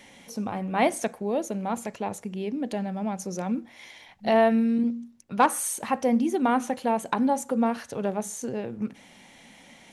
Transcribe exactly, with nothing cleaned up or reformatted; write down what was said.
Zum einen Meisterkurs, ein Masterclass gegeben mit deiner Mama zusammen. Ähm, was hat denn diese Masterclass anders gemacht oder was äh,